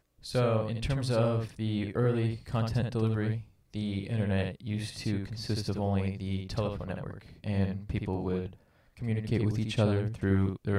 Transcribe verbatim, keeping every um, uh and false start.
So in terms of the early content delivery, the internet used to consist of only the telephone network, and people would communicate with each other through their